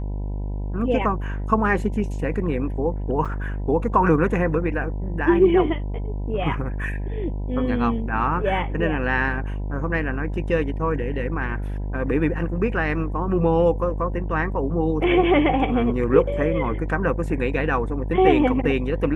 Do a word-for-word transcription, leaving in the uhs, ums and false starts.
Ừ, chứ Dạ. còn không ai sẽ chia sẻ kinh nghiệm của của của cái con đường đó cho em, bởi vì là đã ai đi đâu. Dạ. Công nhận không Ừm, đó. dạ Thế nên là, dạ là ờ, hôm nay là nói chơi chơi vậy thôi, để để mà ờ, bởi vì anh cũng biết là em có mưu mô, có có tính toán, có ủ mưu. Thấy nhiều lúc thấy ngồi cứ cắm đầu, cứ suy nghĩ gãi đầu, xong rồi tính tiền công tiền vậy đó, tùm